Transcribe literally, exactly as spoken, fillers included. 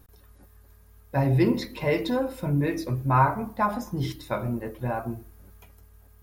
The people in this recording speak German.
Bei Wind, Kälte von Milz und Magen darf es nicht verwendet werden.